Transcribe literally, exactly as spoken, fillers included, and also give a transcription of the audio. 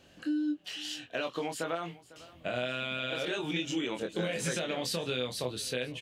Alors comment ça va? euh, Parce que là vous venez de jouer en fait. Ouais, c'est ça, là on sort de, on sort de scène.